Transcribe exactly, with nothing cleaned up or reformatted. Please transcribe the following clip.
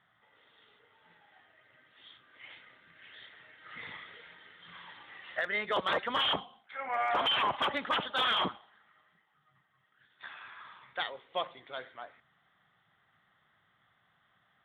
Everything you got, mate. Come on. Come on. Come on. Fucking crush it down. That was fucking close, mate.